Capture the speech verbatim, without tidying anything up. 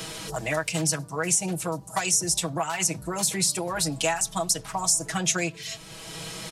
Americans are bracing for prices to rise at grocery stores and gas pumps across the country.